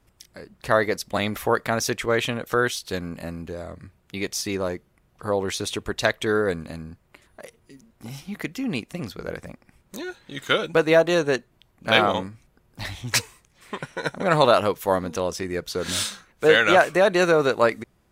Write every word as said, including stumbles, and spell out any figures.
Kairi gets blamed for it kind of situation at first, and and um, you get to see like her older sister protect her, and and you could do neat things with it, I think. Yeah, you could. But the idea that they um, won't. I'm gonna hold out hope for them until I see the episode now. But Fair enough. Yeah, the idea though that like